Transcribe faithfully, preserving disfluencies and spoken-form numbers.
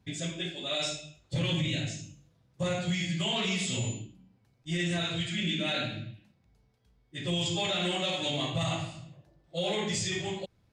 example for the last twelve years, but with no reason. Yet hatujui ni gani. It was called an order from above. All disabled